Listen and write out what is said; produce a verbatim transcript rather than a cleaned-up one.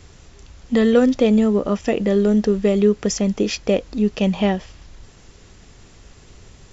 the loan tenure will affect the loan to value percentage that you can have